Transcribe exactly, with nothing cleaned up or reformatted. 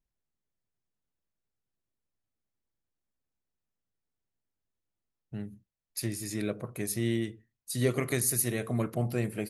Mm. Sí, sí, sí, la, porque sí, sí, yo creo que ese sería como el punto de inflexión